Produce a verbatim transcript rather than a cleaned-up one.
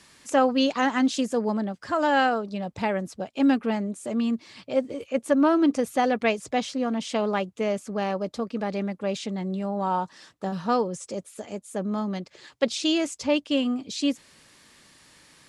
So we a- and she's a woman of color. You know, parents were immigrants. I mean, it, it- it's a moment to celebrate, especially on a show like this where we're talking about immigration and you are the host. It's it's a moment. But she is taking she's